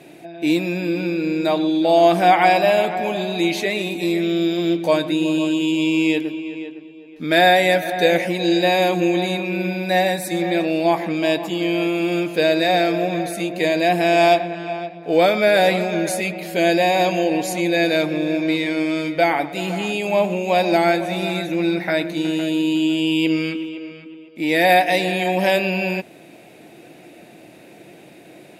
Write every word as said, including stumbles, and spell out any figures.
إن الله على كل شيء قدير ما يفتح الله للناس من رحمة فلا ممسك لها وما يمسك فلا مرسل له من بعده وهو العزيز الحكيم. يا أيها الناس